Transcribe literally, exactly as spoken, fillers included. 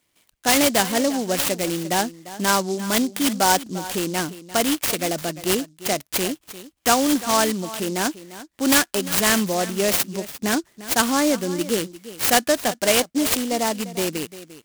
ಕಳೆದ ಹಲವು ವರ್ಷಗಳಿಂದ ನಾವು ಮನ್ ಕಿ ಬಾತ್ ಮುಖೇನ ಪರೀಕ್ಷೆಗಳ ಬಗ್ಗೆ ಚರ್ಚೆ, ಟೌನ್ ಹಾಲ್ ಮುಖೇನ ಪುನಃ ಎಕ್ಸಾಮ್ ವಾರಿಯರ್ಸ್ ಬುಕ್ನ ಸಹಾಯದೊಂದಿಗೆ ಸತತ ಪ್ರಯತ್ನಶೀಲರಾಗಿದ್ದೇವೆ.